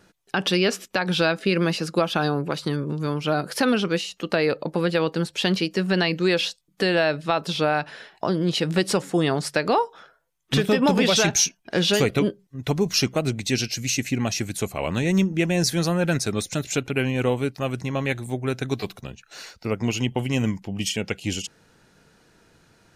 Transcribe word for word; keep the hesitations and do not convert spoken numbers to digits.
A czy jest tak, że firmy się zgłaszają, właśnie mówią, że chcemy, żebyś tutaj opowiedział o tym sprzęcie i ty wynajdujesz tyle wad, że oni się wycofują z tego? Czy no to, ty to mówisz, że... Przy... że... Słuchaj, to, to był przykład, gdzie rzeczywiście firma się wycofała. No ja, nie, ja miałem związane ręce. No sprzęt przedpremierowy, to nawet nie mam jak w ogóle tego dotknąć. To tak może nie powinienem publicznie o takich rzeczach